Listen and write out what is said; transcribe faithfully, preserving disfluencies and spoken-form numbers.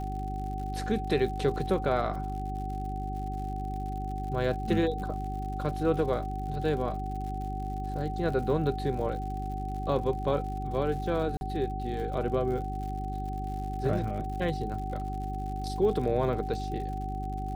作ってる曲とか、まあ、やってるか、うん、活動とか、例えば最近だとドンドツーも俺あバババルチャーズツーっていうアルバム全然聞いてないし、はいはい、なんか聞こうとも思わなかったし、